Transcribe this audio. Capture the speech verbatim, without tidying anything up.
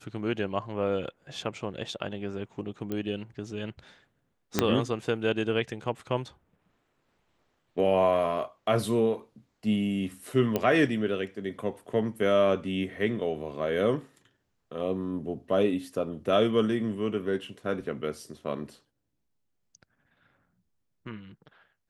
für Komödien machen, weil ich habe schon echt einige sehr coole Komödien gesehen. So, Mhm. irgend so ein Film, der dir direkt in den Kopf kommt. Boah, also die Filmreihe, die mir direkt in den Kopf kommt, wäre die Hangover-Reihe. Ähm, wobei ich dann da überlegen würde, welchen Teil ich am besten fand. Hm.